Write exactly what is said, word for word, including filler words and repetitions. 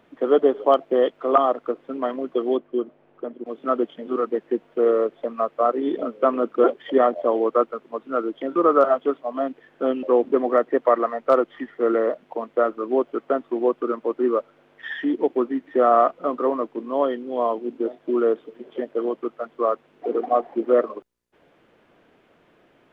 se vede foarte clar că sunt mai multe voturi pentru moțiunea de cenzură decât semnatarii. Înseamnă că și alții au votat pentru moțiunea de cenzură, dar în acest moment, într-o democrație parlamentară, cifrele contează. Voturi pentru, voturi împotrivă. Și opoziția, împreună cu noi, nu a avut destule suficiente voturi pentru a dărâma guvernul.